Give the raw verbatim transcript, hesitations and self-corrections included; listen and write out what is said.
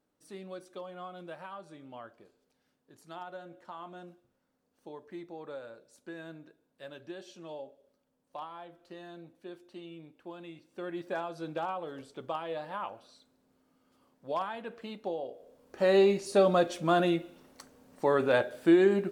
Seeing what's going on in the housing market. It's not uncommon for people to spend an additional five, ten, fifteen, twenty, thirty thousand dollars to buy a house. Why do people pay so much money for that food?